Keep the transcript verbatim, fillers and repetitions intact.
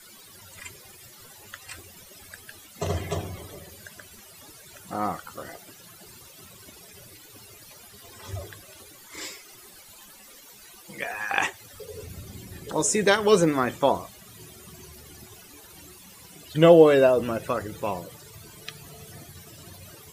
Ah, crap. Ah. Well, see, that wasn't my fault. There's no way that was my fucking fault.